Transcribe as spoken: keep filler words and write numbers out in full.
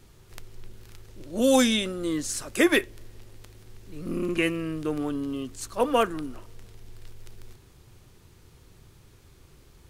大いに叫べ。人間どもに捕まるな。